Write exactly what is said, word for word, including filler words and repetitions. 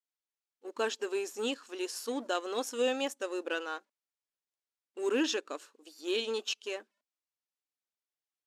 У каждого из них в лесу давно свое место выбрано. У Рыжиков в ельничке,